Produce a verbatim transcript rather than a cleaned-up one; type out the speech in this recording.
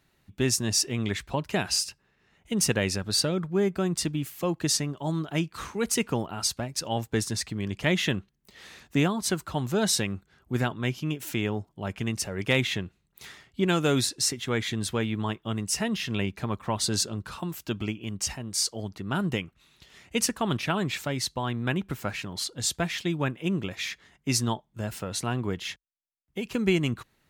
Business English podcast. In today's episode, we're going to be focusing on a critical aspect of business communication, the art of conversing without making it feel like an interrogation. You know those situations where you might unintentionally come across as uncomfortably intense or demanding? It's a common challenge faced by many professionals, especially when English is not their first language. It can be an inc-